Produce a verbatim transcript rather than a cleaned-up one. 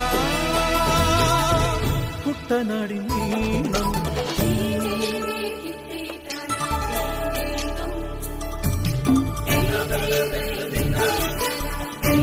കുട്ടനാടി നീണം